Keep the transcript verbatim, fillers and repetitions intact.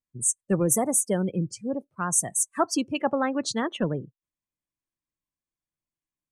The Rosetta Stone intuitive process helps you pick up a language naturally.